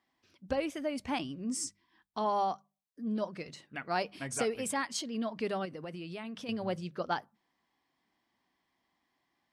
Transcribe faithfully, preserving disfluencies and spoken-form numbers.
Both of those pains are not good, no, right? Exactly. So it's actually not good either, whether you're yanking or whether you've got that